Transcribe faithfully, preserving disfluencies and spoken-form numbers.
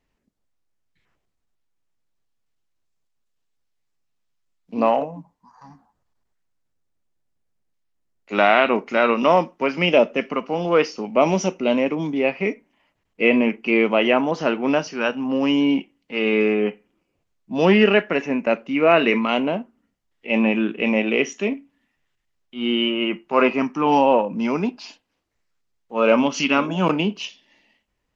No, claro, claro. No, pues mira, te propongo esto. Vamos a planear un viaje en el que vayamos a alguna ciudad muy, eh, muy representativa alemana en el, en el este. Y, por ejemplo, Múnich. Podríamos ir a Múnich